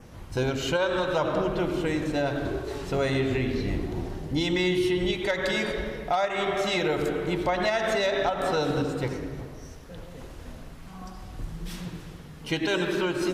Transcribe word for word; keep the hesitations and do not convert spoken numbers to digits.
совершенно запутавшиеся в своей жизни, не имеющие никаких ориентиров и понятия о ценностях. четырнадцатого